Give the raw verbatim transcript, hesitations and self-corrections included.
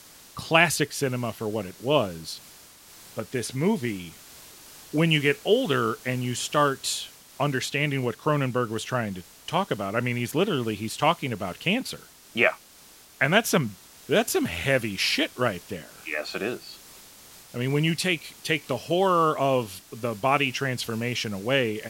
classic cinema for what it was. But this movie, when you get older and you start understanding what Cronenberg was trying to talk about, I mean, he's literally, he's talking about cancer. Yeah. And that's some, that's some heavy shit right there. Yes, it is. I mean, when you take take the horror of the body transformation away